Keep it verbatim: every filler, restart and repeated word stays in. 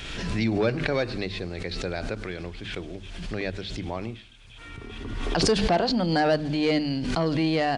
Diuen que vaig néixer en aquesta data, però jo no ho sé segur. No hi ha testimonis. Els teus pares no et anaven dient el dia